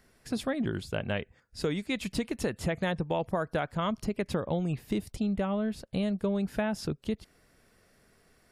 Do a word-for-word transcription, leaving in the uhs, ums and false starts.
Texas Rangers that night. So you can get your tickets at tech night at the ballpark dot com. Tickets are only fifteen dollars and going fast, so get